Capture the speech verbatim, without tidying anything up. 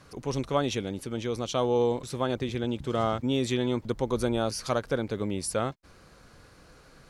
Uporządkowanie zieleni, co będzie oznaczało usuwanie tej zieleni, która nie jest zielenią do pogodzenia z charakterem tego miejsca.